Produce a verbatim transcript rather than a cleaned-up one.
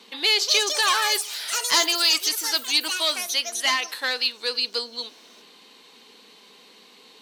Missed you guys. Anyways, this is a beautiful zigzag curly really balloon